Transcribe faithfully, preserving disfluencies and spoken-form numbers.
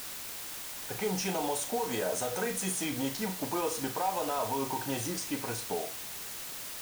Таким чином, Московія за тридцять срібняків купила собі право на Великокнязівський престол.